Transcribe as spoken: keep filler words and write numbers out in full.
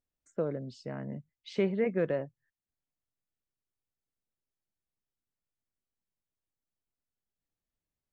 söylemiş yani. Şehre göre.